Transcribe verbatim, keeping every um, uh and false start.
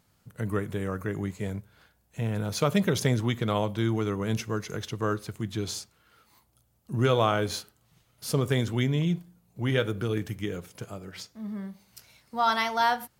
a great day or a great weekend. And uh, so I think there's things we can all do, whether we're introverts or extroverts, if we just realize some of the things we need, we have the ability to give to others. Mm-hmm. Well, and I love